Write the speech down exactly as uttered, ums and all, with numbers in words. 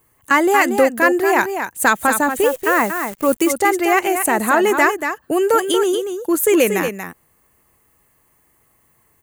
ᱟᱞᱮᱭᱟᱜ ᱫᱳᱠᱟᱱ ᱨᱮᱭᱟᱜ ᱥᱟᱯᱷᱟ ᱥᱟᱯᱷᱤ ᱟᱨ ᱯᱨᱚᱛᱤᱥᱴᱷᱟᱱ ᱨᱮᱭᱟᱜ ᱮ ᱥᱟᱨᱦᱟᱣ ᱞᱮᱫᱟ ᱩᱱᱫᱚ ᱤᱧᱤᱧ ᱠᱩᱥᱤ ᱞᱮᱱᱟ ᱾